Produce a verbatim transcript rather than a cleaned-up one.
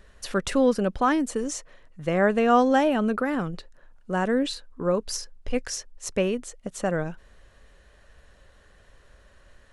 As for tools and appliances, there they all lay on the ground: ladders, ropes, picks, spades, et cetera.